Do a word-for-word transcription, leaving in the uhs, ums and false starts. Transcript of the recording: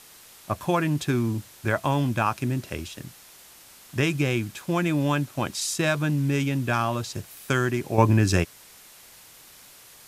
according to their own documentation, they gave twenty-one point seven million dollars to thirty organizations.